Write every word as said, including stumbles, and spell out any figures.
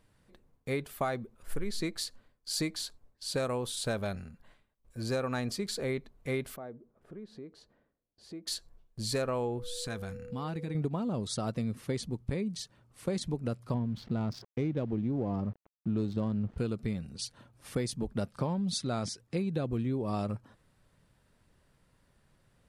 eight five three six, six zero seven. zero nine six eight, eight five three six, six zero seven. Maaari ka ring dumalaw sa ating Facebook page, facebook.com slash awr Luzon, Philippines. facebook.com slash awr